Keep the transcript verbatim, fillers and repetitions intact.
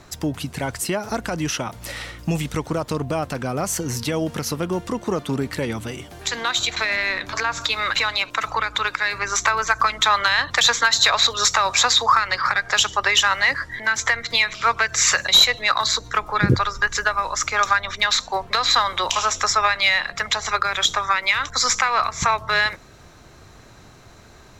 spółki Trakcja Arkadiusza. Mówi prokurator Beata Galas z działu prasowego Prokuratury Krajowej. Czynności w podlaskim pionie Prokuratury Krajowej zostały zakończone. Te szesnaście osób zostało przesłuchanych w charakterze podejrzanych. Następnie wobec siedmiu osób prokurator zdecydował o skierowaniu wniosku do sądu o zastosowanie tymczasowego aresztowania. Pozostałe osoby